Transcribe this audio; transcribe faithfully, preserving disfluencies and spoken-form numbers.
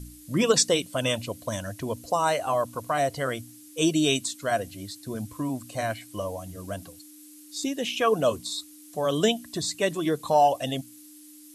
real estate financial planner to apply our proprietary eighty-eight strategies to improve cash flow on your rentals. See the show notes for a link to schedule your call and